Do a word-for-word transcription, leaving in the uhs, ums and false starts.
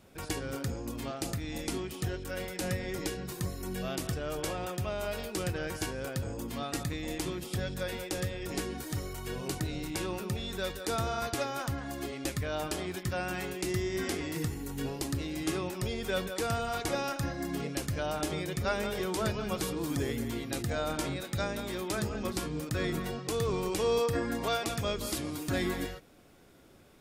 Gaga Inakkamir Kanyawan Masuday Inakkamir Kanyawan Masuday Oh, oh, wan Masuday